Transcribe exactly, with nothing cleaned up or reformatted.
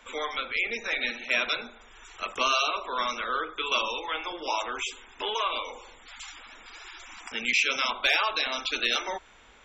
form of anything in heaven, above, or on the earth below, or in the waters below. And you shall not bow down to them or